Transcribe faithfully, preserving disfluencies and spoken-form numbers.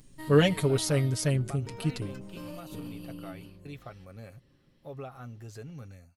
Varenka was saying the same thing to Kitty.